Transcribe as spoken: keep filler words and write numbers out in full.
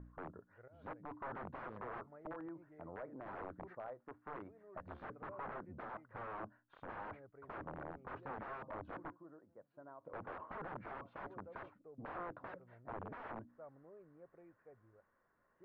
printer. Zip Recorder does the work for you, and right now you can try it for free at zip recorder dot com slash Cleveland. First day job on ZipRecruiter, it gets sent out to over one hundred job sites with just one click, and then